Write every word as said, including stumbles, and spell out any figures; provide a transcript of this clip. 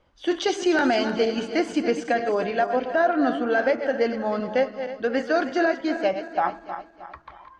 Successivamente gli stessi pescatori la portarono sulla vetta del monte dove sorge la chiesetta.